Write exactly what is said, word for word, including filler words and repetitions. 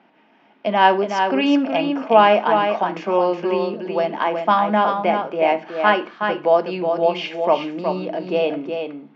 And I would and scream, I would scream and cry and cry uncontrollably, uncontrollably when I found, when I found out that they have hide the body, body wash from me again. again.